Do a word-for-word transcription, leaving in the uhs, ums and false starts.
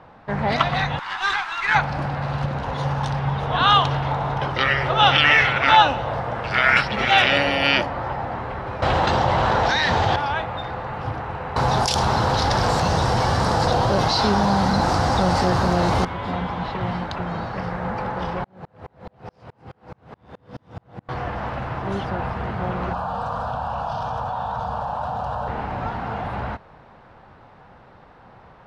Okay. Come on, come on. What she wants is her boy to the guns and she wanted to do nothing wrong to her boy. Please look for the boy.